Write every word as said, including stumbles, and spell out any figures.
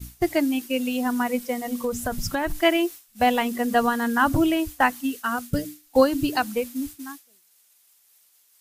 करने के लिए हमारे चैनल को सब्सक्राइब करें, बेल आइकन दबाना ना भूलें ताकि आप कोई भी अपडेट मिस ना करें।